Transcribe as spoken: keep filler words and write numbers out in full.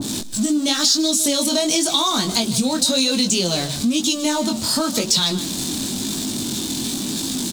The national sales event is on at your Toyota dealer, making now the perfect time